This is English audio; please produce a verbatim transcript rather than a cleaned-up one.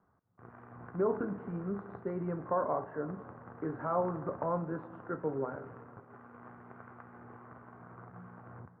Milton Keynes Stadium Car Auctions is housed on this strip of land.